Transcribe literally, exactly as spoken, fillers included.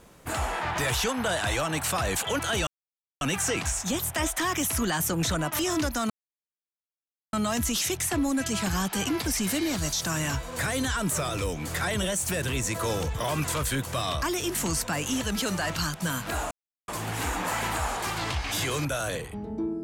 Der Hyundai Ioniq fünf und Ioniq sechs. Jetzt als Tageszulassung schon ab vierhundertneunundneunzig fixer monatlicher Rate inklusive Mehrwertsteuer. Keine Anzahlung, kein Restwertrisiko. Prompt verfügbar. Alle Infos bei Ihrem Hyundai-Partner. Hyundai.